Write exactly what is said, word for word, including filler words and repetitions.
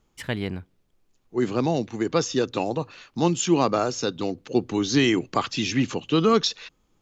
israélienne. Oui, vraiment, on ne pouvait pas s'y attendre. Mansour Abbas a donc proposé au parti juif orthodoxe